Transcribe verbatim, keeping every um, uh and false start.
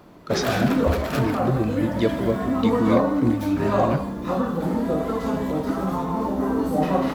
Kasana ng'ebbugumu lijja kuba ku ddiguli kkumi na munaana.